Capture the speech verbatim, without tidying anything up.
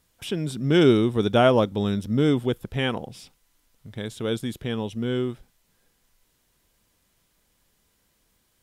Options move, or the dialog balloons move with the panels. Okay, so as these panels move,